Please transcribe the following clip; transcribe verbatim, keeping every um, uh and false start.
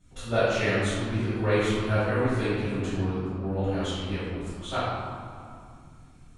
to that chance would be the grace to have everything given to her that the world has to give without.